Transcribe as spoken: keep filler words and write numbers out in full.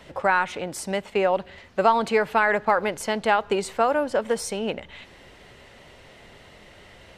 The crash in Smithfield. The volunteer fire department sent out these photos of the scene.